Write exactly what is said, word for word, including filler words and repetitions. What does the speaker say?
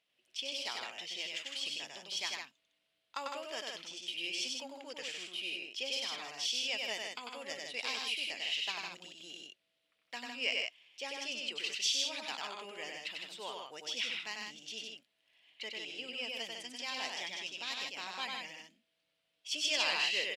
揭晓了这些出行的动向。澳洲的统计局新公布的数据揭晓了七月份澳洲人最爱去的十大目的地。当月，将近九十七万的澳洲人乘坐国际航班离境，这比六月份增加了将近八点八万人。新西兰是